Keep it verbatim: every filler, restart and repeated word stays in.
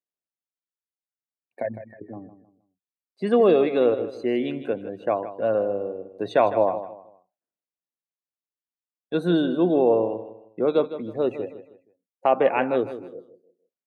感觉上，其实我有一个谐音梗的笑呃的笑话，就是如果有一个比特犬，它被安乐死了，